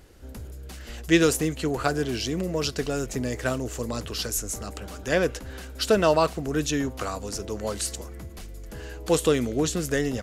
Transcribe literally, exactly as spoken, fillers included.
Video snimke u ha de režimu možete gledati na ekranu u formatu šesnaest naprema devet, što je na ovakvom uređaju pravo zadovoljstvo. Postoji mogućnost deljenja